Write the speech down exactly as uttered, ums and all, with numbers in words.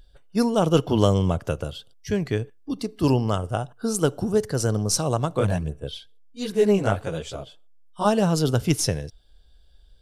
yıllardır kullanılmaktadır. Çünkü bu tip durumlarda hızla kuvvet kazanımı sağlamak önemlidir. Bir deneyin arkadaşlar. Hali hazırda fitseniz